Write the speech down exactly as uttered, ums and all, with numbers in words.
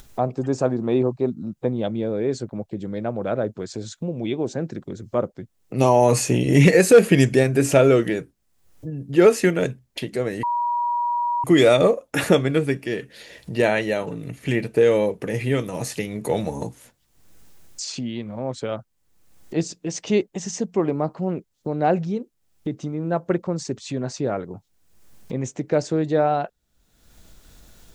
Antes de salir me dijo que él tenía miedo de eso, como que yo me enamorara, y pues eso es como muy egocéntrico de su parte. No, sí, eso definitivamente es algo que yo si una chica me dice cuidado, a menos de que ya haya un flirteo previo, no, sería incómodo. Sí, ¿no? O sea, es, es que ese es el problema con, con alguien que tiene una preconcepción hacia algo. En este caso, ella